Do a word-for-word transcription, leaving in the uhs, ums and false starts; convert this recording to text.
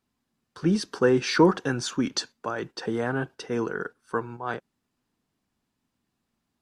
Please play Short and Sweet by Teyana Taylor from my